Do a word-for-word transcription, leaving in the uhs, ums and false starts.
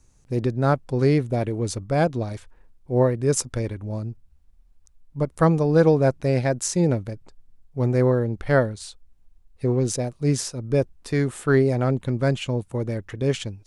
They did not believe that it was a bad life or a dissipated one, but from the little that they had seen of it when they were in Paris, it was at least a bit too free and unconventional for their traditions.